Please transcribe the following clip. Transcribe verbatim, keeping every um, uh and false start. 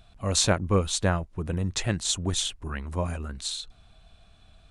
Arasat burst out with an intense whispering violence.